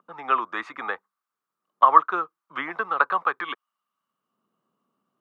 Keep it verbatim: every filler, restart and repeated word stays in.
നിങ്ങൾ ഉദ്ദേശിക്കുന്നേ? അവൾക്ക് വീണ്ടും നടക്കാൻ പറ്റില്ലേ?